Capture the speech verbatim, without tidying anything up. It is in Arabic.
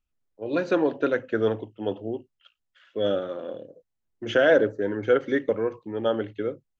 والله زي ما قُلت لك كده أنا كنت مضغوط، فمش عارف يعني مش عارف ليه قررت إن أنا أعمل كده.